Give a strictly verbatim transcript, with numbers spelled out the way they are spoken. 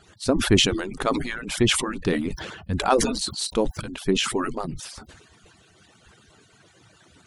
Some fishermen come here and fish for a day, and others stop and fish for a month.